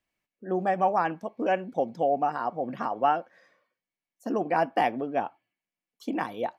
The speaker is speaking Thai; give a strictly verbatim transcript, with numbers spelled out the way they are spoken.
รู้ไหมเมื่อวานพเพื่อนผมโทรมาหาผมถามว่า "สรุปงานแต่งมึงอะที่ไหนอะ?"